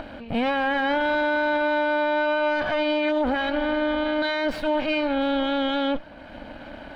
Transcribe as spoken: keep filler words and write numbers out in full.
يا أيها الناس إن